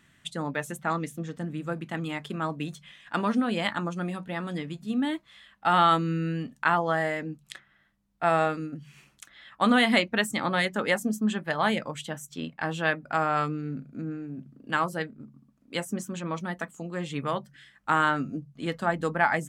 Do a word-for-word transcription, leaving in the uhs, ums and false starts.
lebo ja si stále myslím, že ten vývoj by tam nejaký mal byť. A možno je, a možno my ho priamo nevidíme, um, ale um, ono je, hej, presne, ono je to, ja si myslím, že veľa je o šťastí a že um, naozaj, ja si myslím, že možno aj tak funguje život a je to aj dobrá, aj